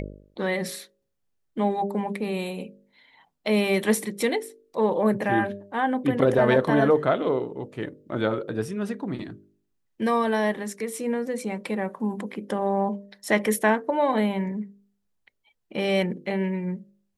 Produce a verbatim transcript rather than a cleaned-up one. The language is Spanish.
Entonces, no hubo como que eh, restricciones o, o Ok. entrar, ah, no ¿Y pueden por allá entrar había a comida tal. local o, o qué? Allá, allá sí no se comía. No, la verdad es que sí nos decían que era como un poquito, o sea, que estaba como en, en, en